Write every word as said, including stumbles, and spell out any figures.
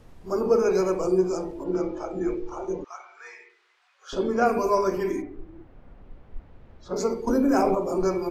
मनपर्ने गरेर भन्ने भन्ने थाल्ने थाल्ने संविधान बनाउँदाखेरि संसद कुनै पनि हालमा भन्दैन